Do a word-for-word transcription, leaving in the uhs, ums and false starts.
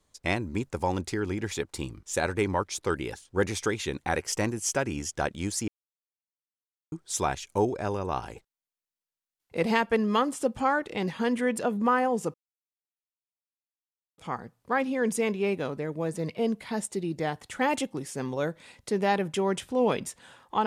and meet the volunteer leadership team Saturday, March thirtieth. Registration at extended studies dot u c slash O L L I. It happened months apart and hundreds of miles apart. Right here in San Diego, there was an in-custody death tragically similar to that of George Floyd's. On